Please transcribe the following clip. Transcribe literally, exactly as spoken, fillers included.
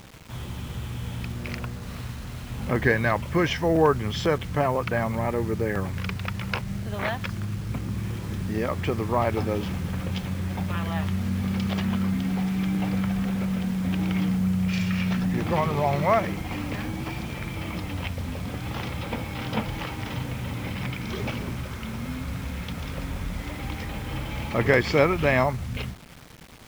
Okay, now push forward and set the pallet down right over there. To the left? Yeah, to the right of those. My left. You're going the wrong way. Okay, set it down.